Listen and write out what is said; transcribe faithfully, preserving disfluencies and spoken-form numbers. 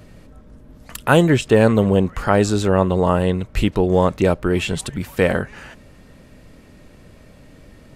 I understand that when prizes are on the line, people want the operations to be fair.